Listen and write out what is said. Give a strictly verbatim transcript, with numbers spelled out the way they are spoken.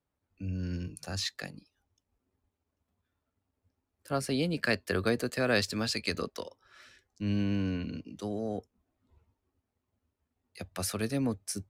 うーん、確かに。たださん、家に帰ったらうがいと手洗いしてましたけど、と。うーん、どうやっぱそれでもずっ